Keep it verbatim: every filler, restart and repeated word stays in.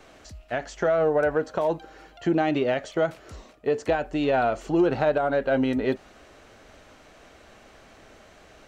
Extra or whatever it's called, two ninety Extra. It's got the uh, fluid head on it. I mean, it